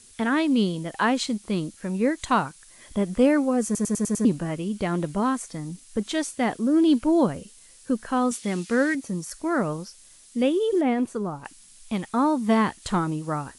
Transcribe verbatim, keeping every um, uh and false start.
And I mean that I should think from your talk that there wasn't anybody down to Boston but just that loony boy who calls them birds and squirrels Lady Lancelot and all that Tommy rot.